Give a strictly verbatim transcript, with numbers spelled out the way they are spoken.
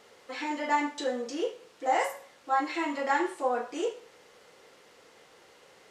one hundred twenty plus one hundred forty